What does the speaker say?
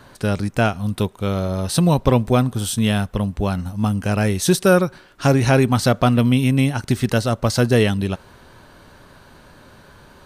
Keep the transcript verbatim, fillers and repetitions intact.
Rita untuk uh, semua perempuan, khususnya perempuan Manggarai. Suster, hari-hari masa pandemi ini aktivitas apa saja yang dilakukan?